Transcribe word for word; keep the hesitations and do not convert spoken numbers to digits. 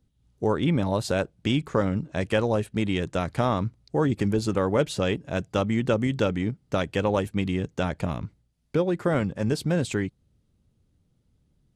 or email us at b crone at get a life media dot com, or you can visit our website at w w w dot get a life media dot com. Billy Crone and this ministry